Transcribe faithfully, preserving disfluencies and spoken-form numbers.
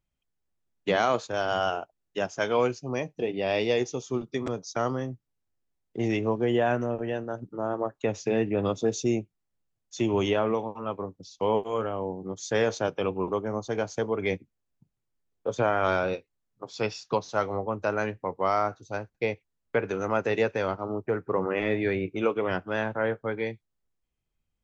Ya, o sea, ya se acabó el semestre, ya ella hizo su último examen y dijo que ya no había na- nada más que hacer. Yo no sé si, si voy y hablo con la profesora o no sé, o sea, te lo juro que no sé qué hacer porque, o sea, eh, no sé, es cosa como contarle a mis papás, tú sabes que perder una materia te baja mucho el promedio y, y lo que más me da rabia fue que